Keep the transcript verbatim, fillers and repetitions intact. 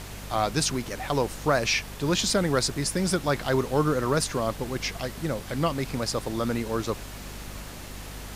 uh, this week at HelloFresh. Delicious sounding recipes, things that like I would order at a restaurant, but which I, you know, I'm not making myself a lemony orzo